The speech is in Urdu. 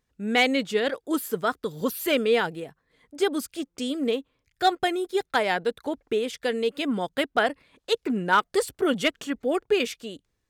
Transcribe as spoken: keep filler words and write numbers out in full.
مینیجر اس وقت غصے میں آ گیا جب اس کی ٹیم نے کمپنی کی قیادت کو پیش کرنے کے موقع پر ایک ناقص پروجیکٹ رپورٹ پیش کی۔